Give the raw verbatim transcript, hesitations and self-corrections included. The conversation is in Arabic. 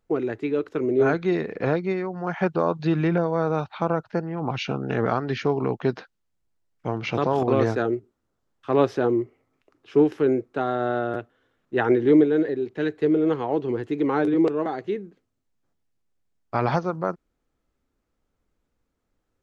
ولا هتيجي اكتر من يوم؟ هاجي هاجي يوم واحد اقضي الليلة وهتحرك تاني يوم عشان يبقى عندي شغل وكده، فمش طب هطول خلاص يعني. يا عم، خلاص يا عم، شوف انت، يعني اليوم اللي انا الثلاث ايام اللي انا هقعدهم هتيجي معايا اليوم الرابع اكيد. على حسب بقى